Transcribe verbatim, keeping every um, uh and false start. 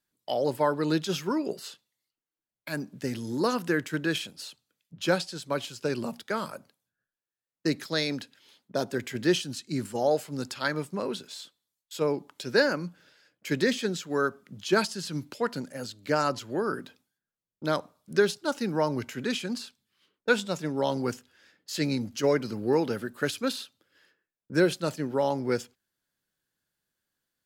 all of our religious rules. And they loved their traditions just as much as they loved God. They claimed that their traditions evolved from the time of Moses. So to them, traditions were just as important as God's word. Now, there's nothing wrong with traditions. There's nothing wrong with singing Joy to the World every Christmas. There's nothing wrong with